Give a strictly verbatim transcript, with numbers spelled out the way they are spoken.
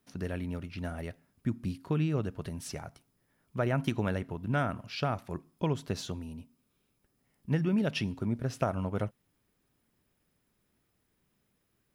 della linea originaria, più piccoli o depotenziati, varianti come l'iPod Nano, Shuffle o lo stesso Mini. Nel duemilacinque mi prestarono per